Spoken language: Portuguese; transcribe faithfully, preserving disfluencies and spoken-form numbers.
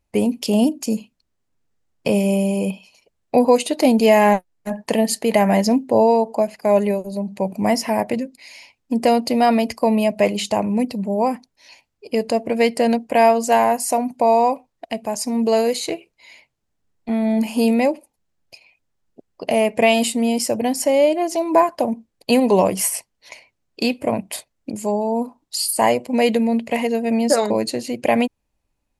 bem quente, é, o rosto tende a transpirar mais um pouco, a ficar oleoso um pouco mais rápido. Então, ultimamente, como minha pele está muito boa, eu tô aproveitando para usar só um pó, aí passo um blush, um rímel, é, preencho minhas sobrancelhas e um batom. E um gloss. E pronto. Vou sair pro meio do mundo para resolver minhas Então, coisas e para mim.